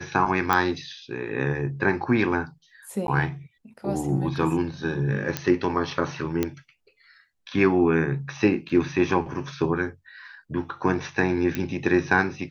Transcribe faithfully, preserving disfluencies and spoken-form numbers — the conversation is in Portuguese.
ação é mais eh, tranquila, não Sim, é? O- os consigo. alunos eh, aceitam mais facilmente que eu, eh, que, se- que eu seja o professor do que quando se tem vinte e três anos e